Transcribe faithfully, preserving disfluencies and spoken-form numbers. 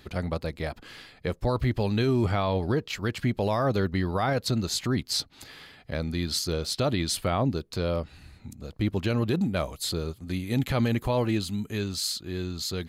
We're talking about that gap. If poor people knew how rich rich people are, there'd be riots in the streets. And these uh, studies found that uh, that people generally didn't know. It's uh, the income inequality is is is uh,